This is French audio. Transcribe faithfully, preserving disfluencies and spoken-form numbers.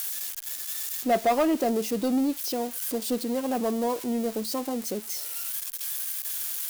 La parole est à Monsieur Dominique Tian, pour soutenir l'amendement numéro cent vingt-sept.